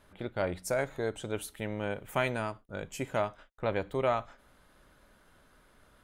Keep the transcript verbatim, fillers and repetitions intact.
Kilka ich cech, przede wszystkim fajna, cicha klawiatura.